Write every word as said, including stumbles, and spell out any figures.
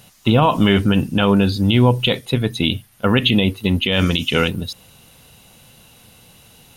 The art movement known as New Objectivity originated in Germany during this time.